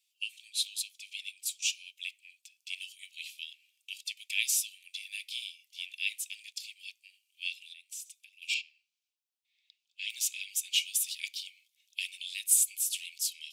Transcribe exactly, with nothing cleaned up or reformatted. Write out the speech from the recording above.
Hoffnungslos auf die wenigen Zuschauer blickend, die noch übrig waren. Doch die Begeisterung und die Energie, die ihn einst angetrieben hatten, waren längst erloschen. Eines Abends entschloss sich Akim, einen letzten Stream zu machen.